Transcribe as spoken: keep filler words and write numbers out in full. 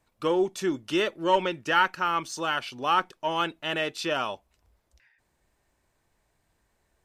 Go to GetRoman.com slash locked on NHL.